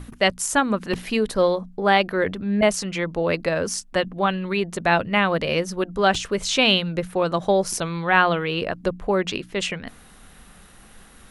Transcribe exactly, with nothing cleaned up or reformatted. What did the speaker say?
that some of the futile, laggard messenger boy ghosts that one reads about nowadays would blush with shame before the wholesome raillery of the porgy fishermen.